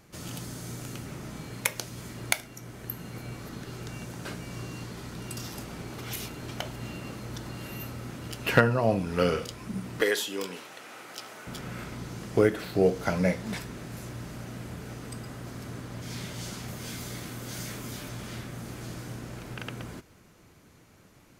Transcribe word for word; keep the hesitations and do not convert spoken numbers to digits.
Turn on the base unit. Wait for connect.